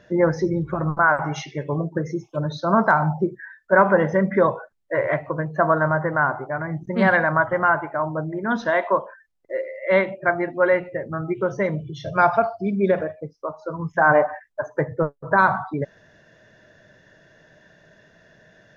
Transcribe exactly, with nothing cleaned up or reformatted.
gli ausili informatici che comunque esistono e sono tanti, però per esempio, eh, ecco, pensavo alla matematica, no? Insegnare mm. la matematica a un bambino cieco eh, è, tra virgolette, non dico semplice, ma fattibile, perché si possono usare l'aspetto tattile,